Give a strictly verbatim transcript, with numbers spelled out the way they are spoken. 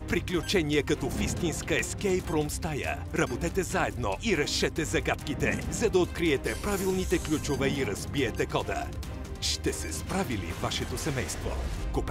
Приключение като в истинска Escape Room стая. Работете заедно и решете загадките, за да откриете правилните ключове и разбиете кода. Ще се справи ли вашето семейство?